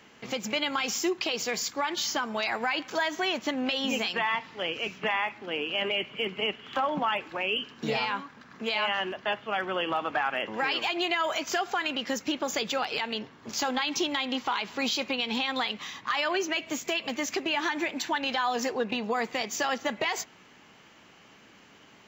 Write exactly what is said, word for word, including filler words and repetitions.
if it's been in my suitcase or scrunched somewhere, right, Leslie? It's amazing. Exactly, exactly. And it, it, it's so lightweight. Yeah. Yeah. And that's what I really love about it, too. Right. And, you know, it's so funny because people say, Joy, I mean, so nineteen ninety-five, free shipping and handling. I always make the statement, this could be one hundred twenty dollars. It would be worth it. So it's the best